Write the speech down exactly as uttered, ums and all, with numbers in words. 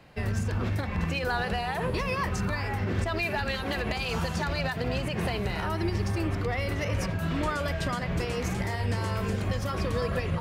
So. Do you love it there? Yeah, yeah, it's great. Tell me about, I mean, I've never been, so tell me about the music scene there. Oh, the music scene's great. It's more electronic based, and um, there's also really great